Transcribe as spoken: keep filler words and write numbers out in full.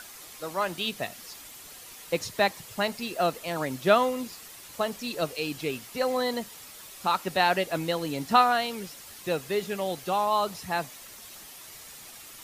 the run defense. Expect plenty of Aaron Jones, plenty of A J Dillon. Talked about it a million times. Divisional dogs have